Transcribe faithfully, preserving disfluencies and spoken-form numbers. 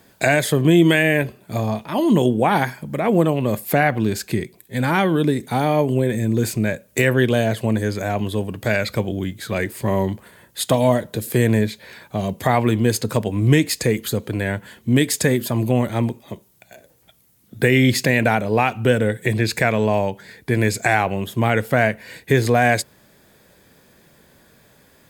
As for me, man, uh, I don't know why, but I went on a Fabulous kick. And I really, I went and listened to every last one of his albums over the past couple of weeks, like from start to finish. Uh, probably missed a couple mixtapes up in there. Mixtapes, I'm going, I'm, I'm, they stand out a lot better in his catalog than his albums. Matter of fact, his last